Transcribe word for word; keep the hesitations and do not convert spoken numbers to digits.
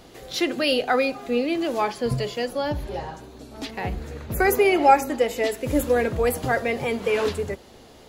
Should we, are we, do we need to wash those dishes, Liv? Yeah. Okay. First we need to wash the dishes because we're in a boys' apartment and they don't do their